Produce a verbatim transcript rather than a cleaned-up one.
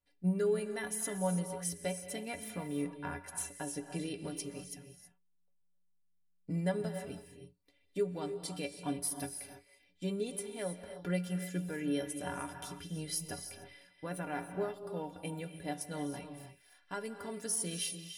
Knowing that someone is expecting it from you acts as a great motivator. Number three, you want to get unstuck. You need help breaking through barriers that are keeping you stuck, whether at work or in your personal life. Having conversations